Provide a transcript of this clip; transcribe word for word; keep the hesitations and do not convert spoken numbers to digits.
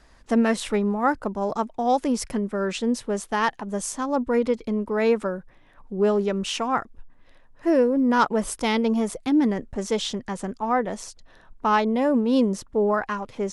The most remarkable of all these conversions was that of the celebrated engraver, William Sharp, who, notwithstanding his eminent position as an artist, by no means bore out his